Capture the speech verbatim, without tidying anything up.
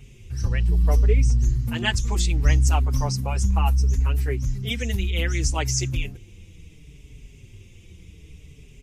for rental properties, and that's pushing rents up across most parts of the country, even in the areas like Sydney and